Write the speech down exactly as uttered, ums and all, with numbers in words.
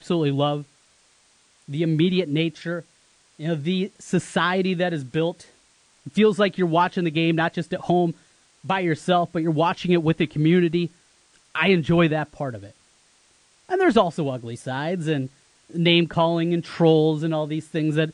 absolutely love the immediate nature, you know, the society that is built. It feels like you're watching the game not just at home by yourself, but you're watching it with the community. I enjoy that part of it. And there's also ugly sides and name-calling and trolls and all these things that